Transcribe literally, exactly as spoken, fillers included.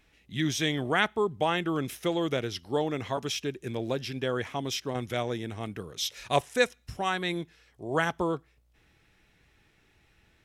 Using wrapper, binder, and filler that is grown and harvested in the legendary Jamastran Valley in Honduras. A fifth priming wrapper